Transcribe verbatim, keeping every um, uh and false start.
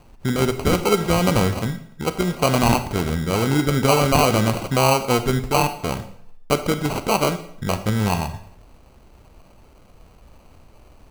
He made a careful examination, looking from an opera window and even going out on a small open platform, but could discover nothing wrong.